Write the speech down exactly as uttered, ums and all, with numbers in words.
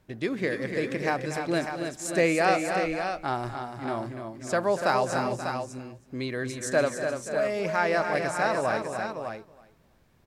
to do here if they could have this blimp stay up, uh, you know, several thousand thousand meters instead of way high up like a satellite.